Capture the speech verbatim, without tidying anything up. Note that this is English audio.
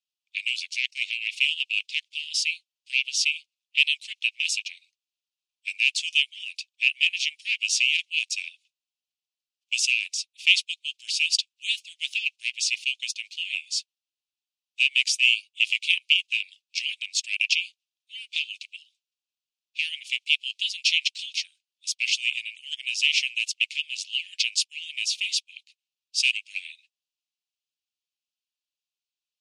He knows exactly how I feel about tech policy, privacy, and encrypted messaging. And that's who they want at Managing Privacy at WhatsApp. Besides, Facebook will persist with or without privacy-focused employees. That makes the, if you can't beat them, join them strategy more palatable. Hiring a few people doesn't change culture, especially in an organization that's become as large and sprawling as Facebook, said O'Brien.